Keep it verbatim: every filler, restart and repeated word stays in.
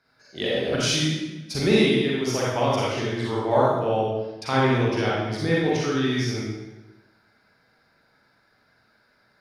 Yeah, but she to me, it was like a bonsai. She had these remarkable tiny little Japanese maple trees and